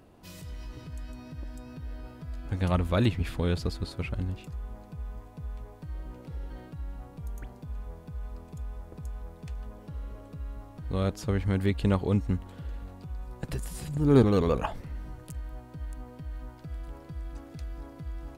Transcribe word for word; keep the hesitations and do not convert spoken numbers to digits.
Gerade weil ich mich freue, ist das höchstwahrscheinlich. So, jetzt habe ich meinen Weg hier nach unten.